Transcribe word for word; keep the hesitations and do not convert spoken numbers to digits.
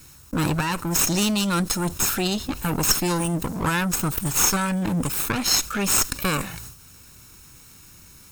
My back was leaning onto a tree. I was feeling the warmth of the sun and the fresh, crisp air.